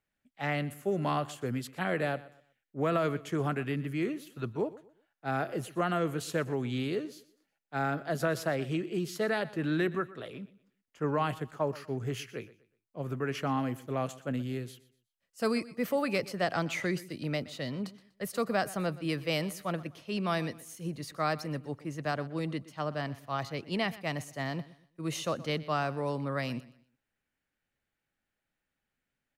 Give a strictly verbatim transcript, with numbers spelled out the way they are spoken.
and full marks to him. He's carried out well over two hundred interviews for the book. Uh, it's run over several years. Uh, as I say, he, he set out deliberately to write a cultural history of the British Army for the last twenty years. So we, before we get to that untruth that you mentioned, let's talk about some of the events. One of the key moments he describes in the book is about a wounded Taliban fighter in Afghanistan who was shot dead by a Royal Marine.